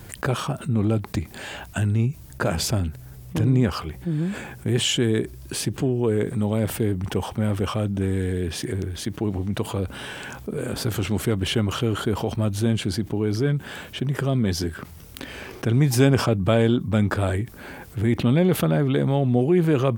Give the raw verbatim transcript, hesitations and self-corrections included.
ככה נולדתי. אני כעסן. תניח לי. ויש סיפור נורא יפה מתוך מאה ואחד סיפורים, מתוך הספר שמופיע בשם אחר, חוכמת זן, של סיפורי זן, שנקרא מזג. תלמיד זן אחד בא אל בנקאי, והתלונן לפניו לאמור, מורי ורבי,